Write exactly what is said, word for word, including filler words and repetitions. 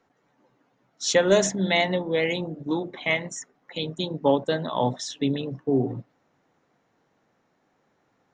Shirtless man wearing blue pants painting bottom of swimming pool.